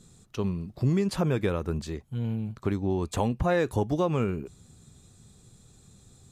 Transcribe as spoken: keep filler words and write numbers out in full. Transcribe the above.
좀 국민 참여계라든지 음. 그리고 정파의 거부감을